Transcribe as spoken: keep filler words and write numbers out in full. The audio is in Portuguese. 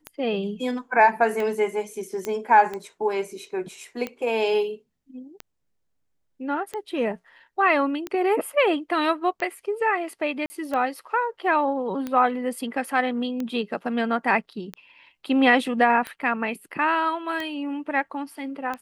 Sei. Ensino para fazer uns exercícios em casa, tipo esses que eu te expliquei. Nossa, tia. Uai, eu me interessei, então eu vou pesquisar a respeito desses óleos. Qual que é o- os óleos assim que a senhora me indica para me anotar aqui? Que me ajuda a ficar mais calma e um para concentração.